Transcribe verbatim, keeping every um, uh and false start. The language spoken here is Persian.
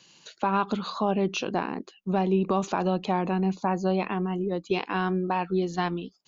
فقر خارج شده‌اند، ولی با فدا کردن فضای عملیاتی امن بر روی زمین